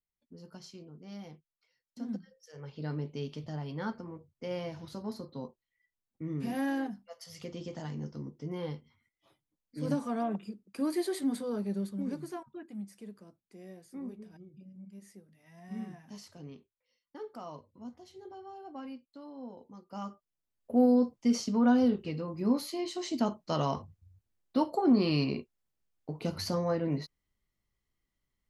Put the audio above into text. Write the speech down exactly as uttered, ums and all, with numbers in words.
難しいので、ちょっとずうん。つ、まあ、広めていけたらいいなと思って、細々と、うへん、え。続けていけたらいいなと思ってね、そう、や、だから、ぎ行政書士もそうだけど、そのお客うん、さんをどうやって見つけるかって、すうん、ごい大うん、変ですようん、うん、ね。確かに。なんか、私の場合は割と、まあ、学校って絞られるけど、行政書士だったら、どこにお客さんはいるんです